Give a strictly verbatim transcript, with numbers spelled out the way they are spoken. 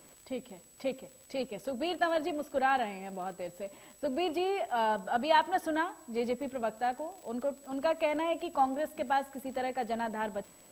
ठीक है ठीक है ठीक है। सुखबीर तंवर जी मुस्कुरा रहे हैं बहुत देर से। सुखबीर जी, अभी आपने सुना जेजेपी प्रवक्ता को, उनको उनका कहना है कि कांग्रेस के पास किसी तरह का जनाधार बच